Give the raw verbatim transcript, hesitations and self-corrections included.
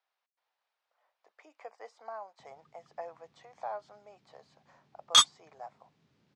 The peak of this mountain is over two thousand metres above sea level.